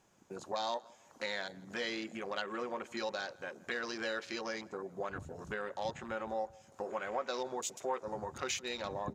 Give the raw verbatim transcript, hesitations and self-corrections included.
as well. And they, you know, when I really want to feel that that barely there feeling, they're wonderful. They're very ultra minimal. But when I want that little more support, a little more cushioning along